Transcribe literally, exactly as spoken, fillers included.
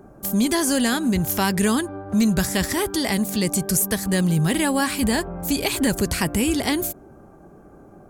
ميدازولام من فاغرون من بخاخات الأنف التي تستخدم لمرة واحدة في إحدى فتحتي الأنف